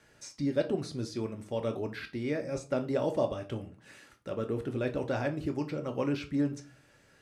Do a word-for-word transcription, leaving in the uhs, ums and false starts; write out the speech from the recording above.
die Rettungsmission im Vordergrund stehe, erst dann die Aufarbeitung. Dabei dürfte vielleicht auch der heimliche Wunsch eine Rolle spielen,